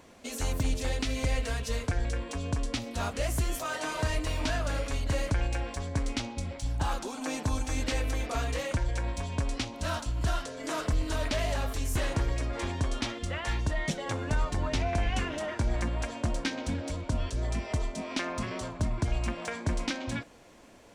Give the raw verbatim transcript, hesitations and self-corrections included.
Easy fi drain we energy. The blessings follow anywhere where we dey. A good we good with everybody. No, no, no, no they have to say. Them say them love we.